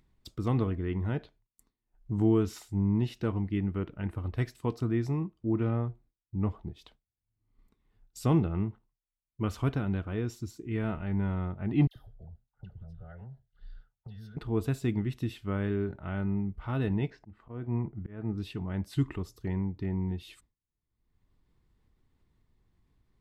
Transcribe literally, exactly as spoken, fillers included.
besondere Gelegenheit, wo es nicht darum gehen wird, einfach einen Text vorzulesen oder noch nicht. Sondern, was heute an der Reihe ist, ist eher eine, ein Intro, könnte man sagen. Und dieses Intro ist deswegen wichtig, weil ein paar der nächsten Folgen werden sich um einen Zyklus drehen, den ich